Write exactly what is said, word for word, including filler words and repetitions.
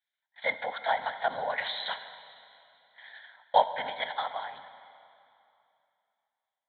sen puhtaimmassa muodossa. Oppimisen avain.